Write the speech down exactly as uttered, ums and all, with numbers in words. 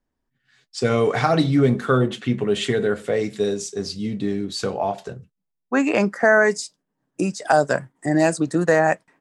So how do you encourage people to share their faith as, as you do so often? We encourage each other. And as we do that,